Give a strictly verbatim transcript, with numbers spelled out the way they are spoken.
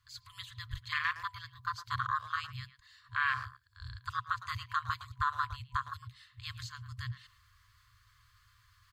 sebelumnya sudah berjalan kan dilakukan secara online ya, uh, terlepas dari kampanye utama di tahun yang bersangkutan.